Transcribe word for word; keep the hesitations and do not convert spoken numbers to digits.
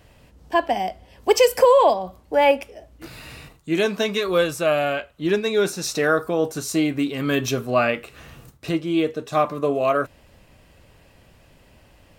puppet, which is cool. Like, you didn't think it was uh, you didn't think it was hysterical to see the image of like Piggy at the top of the water?